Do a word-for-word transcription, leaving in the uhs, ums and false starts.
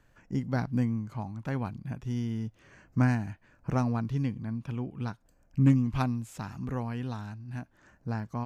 อีกแบบหนึ่งของไต้หวันนะที่มารางวัลที่หนึ่งนั้นทะลุหลัก หนึ่งพันสามร้อย ล้านนะฮะและก็